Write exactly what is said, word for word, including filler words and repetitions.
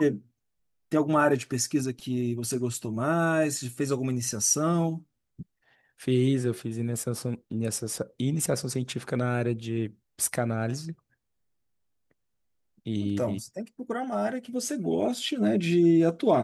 tem alguma área de pesquisa que você gostou mais? Fez alguma iniciação? Fiz, eu fiz iniciação, iniciação, iniciação científica na área de psicanálise Então, e você tem que procurar uma área que você goste, né, de atuar.